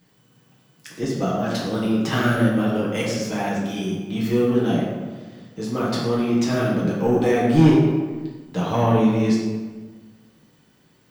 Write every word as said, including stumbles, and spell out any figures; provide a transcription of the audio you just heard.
This about my twentieth time at my little exercise gig. You feel me? Like, it's my twentieth time, but the older I get, the harder it is